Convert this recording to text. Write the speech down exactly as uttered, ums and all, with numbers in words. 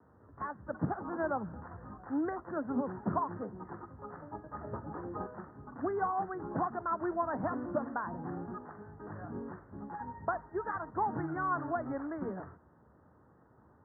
As the president of Missions was talking, we always talk about we want to help somebody. But you got to go beyond where you live.